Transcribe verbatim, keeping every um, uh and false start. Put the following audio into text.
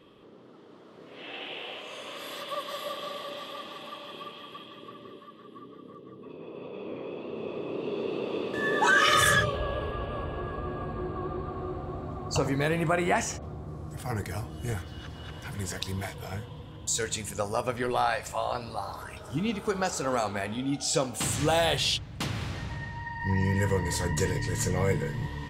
So have you met anybody yet? I found a girl, yeah. Haven't exactly met, though. Searching for the love of your life online. You need to quit messing around, man. You need some flesh. When you live on this idyllic little island,